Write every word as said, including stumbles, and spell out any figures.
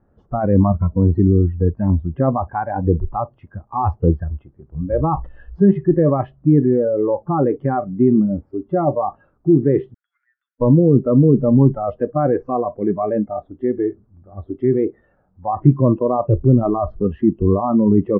stare marca Consiliului Județean Suceava, care a debutat și că astăzi am citit undeva. Sunt și câteva știri locale chiar din Suceava cu vești. După multă, multă, multă așteptare, sala polivalentă a Sucevei, a Sucevei va fi conturată până la sfârșitul anului, cel